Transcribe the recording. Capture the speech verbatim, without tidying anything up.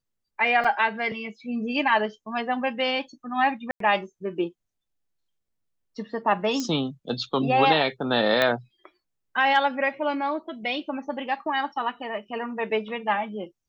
Aí ela, as velhinhas ficam indignadas, tipo, mas é um bebê, tipo, não é de verdade esse bebê. Tipo, você tá bem? Sim, é tipo uma E aí, boneca, né? É. aí ela virou e falou, não, eu tô bem. Começou a brigar com ela, falar que, era, que ela era um bebê de verdade.